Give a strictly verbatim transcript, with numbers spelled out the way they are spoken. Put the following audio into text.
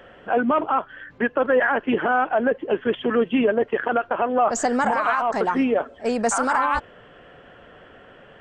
المرأة بطبيعتها التي الفسيولوجية التي خلقها الله، بس المرأة عاقلة. اي بس المرأة عاقلة.